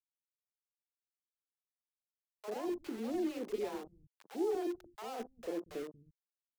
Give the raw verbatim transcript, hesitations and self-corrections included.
ноября. Город Астрахань.